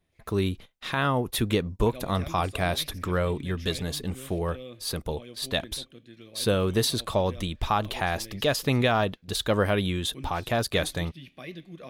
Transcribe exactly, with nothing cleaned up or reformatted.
how to get booked on podcasts to grow your business in four simple steps. So this is called the Podcast Guesting Guide. Discover how to use podcast guesting